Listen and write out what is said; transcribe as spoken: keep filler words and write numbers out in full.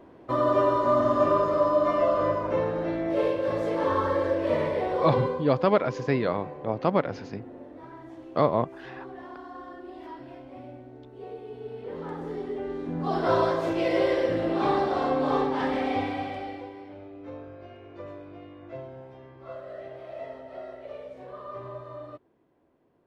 اه يعتبر اساسيه، اه يعتبر اساسيه. اه اه.